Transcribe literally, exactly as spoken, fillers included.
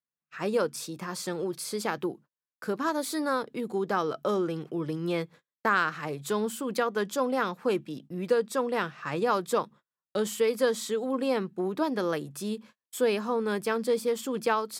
还有其他生物吃下肚。可怕的是呢，预估到了二零五零年，大海中塑胶的重量会比鱼的重量还要重，而随着食物链不断的累积，最后呢，将这些塑胶